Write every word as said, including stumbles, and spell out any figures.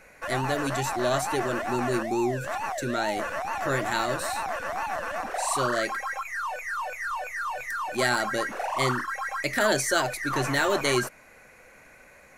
and then we just lost it when, when we moved to my current house. So, like, yeah, but, and it kind of sucks, because nowadays,